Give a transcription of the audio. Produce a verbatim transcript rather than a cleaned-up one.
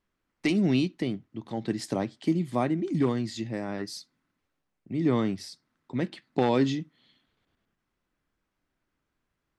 Tem um item do Counter-Strike que ele vale milhões de reais. Milhões. Como é que pode?